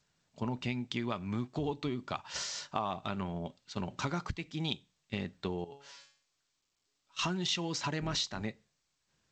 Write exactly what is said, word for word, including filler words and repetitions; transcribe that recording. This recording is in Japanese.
この研究は無効というか、ああのその科学的に、えー、と反証されましたね